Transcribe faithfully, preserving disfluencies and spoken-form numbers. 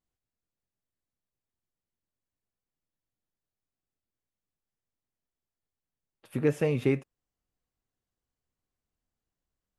Tu fica sem jeito.